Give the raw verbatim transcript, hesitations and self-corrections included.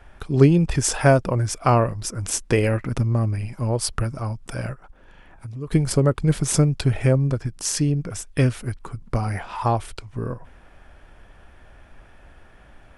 leaned his head on his arms and stared at the mummy all spread out there, and looking so magnificent to him that it seemed as if it could buy half the world.